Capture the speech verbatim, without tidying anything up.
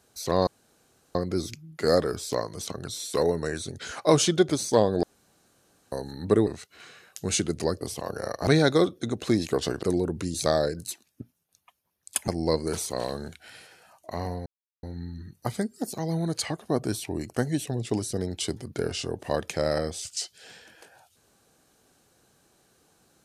song. This gutter song. This song is so amazing. Oh, she did this song, um, but it was when she did like the song out. I mean, yeah, go, go please go check the little B sides. I love this song. Um, I think that's all I want to talk about this week. Thank you so much for listening to the Dare Show podcast.